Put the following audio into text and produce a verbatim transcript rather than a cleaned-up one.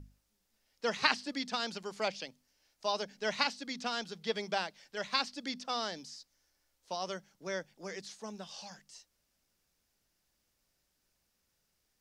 There has to be times of refreshing, Father. There has to be times of giving back. There has to be times, Father, where, where it's from the heart.